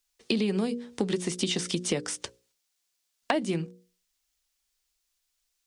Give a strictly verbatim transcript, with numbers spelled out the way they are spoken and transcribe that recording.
или иной публицистический текст. один.